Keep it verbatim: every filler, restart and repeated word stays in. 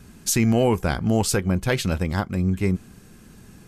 see more of that, more segmentation, I think, happening in